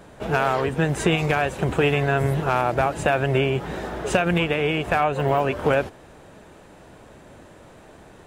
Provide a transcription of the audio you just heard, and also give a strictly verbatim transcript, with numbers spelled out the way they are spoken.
Uh, we've been seeing guys completing them uh, about seventy to eighty thousand well equipped.